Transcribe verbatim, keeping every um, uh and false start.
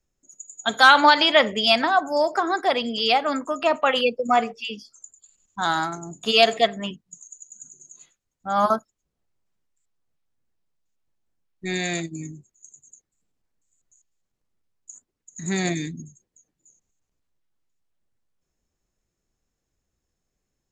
काम वाली रख दी है ना, वो कहाँ करेंगे यार, उनको क्या पड़ी है तुम्हारी चीज। हाँ, केयर करनी। और हम्म। हम्म।